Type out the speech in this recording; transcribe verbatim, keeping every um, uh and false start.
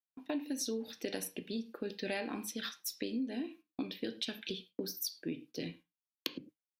Japan versuchte, das Gebiet kulturell an sich zu binden und wirtschaftlich auszubeuten.